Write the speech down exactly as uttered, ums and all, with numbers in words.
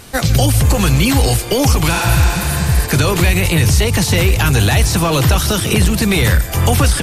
Of kom een nieuw of ongebruikt cadeau brengen in het C K C aan de Leidsewallen tachtig in Zoetermeer. Of het